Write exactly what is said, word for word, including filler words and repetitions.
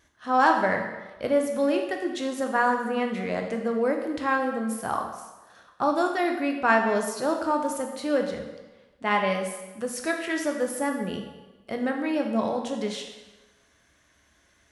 However, it is believed that the Jews of Alexandria did the work entirely themselves. Although their Greek Bible is still called the Septuagint, that is, the scriptures of the seventy, in memory of the old tradition.